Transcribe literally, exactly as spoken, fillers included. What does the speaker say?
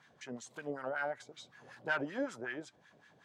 spinning on our axis. Now to use these,